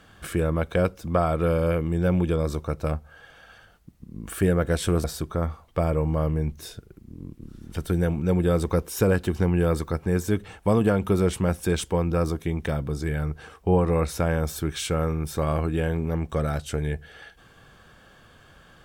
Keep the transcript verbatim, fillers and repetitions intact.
filmeket, bár mi nem ugyanazokat a filmeket sorozasszuk a párommal, mint tehát, hogy nem, nem ugyanazokat szeretjük, nem ugyanazokat nézzük. Van ugyan közös meccéspont, de azok inkább az ilyen horror, science fiction, szóval, hogy ilyen nem karácsonyi